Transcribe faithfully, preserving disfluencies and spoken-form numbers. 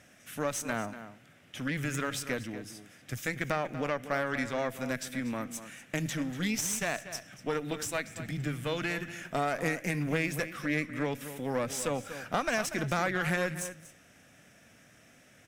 for us now to revisit our schedules, to think about what our priorities are for the next few months, and to reset what it looks like to be devoted uh, in, in ways that create growth for us. So I'm going to ask you to bow your heads.